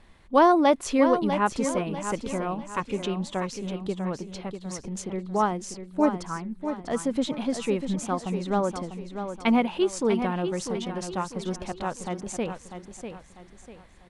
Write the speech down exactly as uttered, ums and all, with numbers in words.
Well, let's hear well, what you have to say, said Carol, after James Darcy had given what the detectives considered was, for the time, a sufficient history of himself and his relatives, and had hastily gone over such of the stock as was kept outside the safe.